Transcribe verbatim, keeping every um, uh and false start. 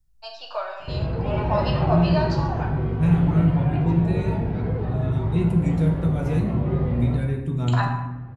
কি করো এমনি কোনো হবি হবি আছে তোমার? হ্যাঁ, আমার হবি বলতে আহ, এই তো গিটারটা বাজাই, গিটারে একটু গান।